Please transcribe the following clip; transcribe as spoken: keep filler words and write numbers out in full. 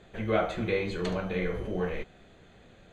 If you go out two days or one day or four days.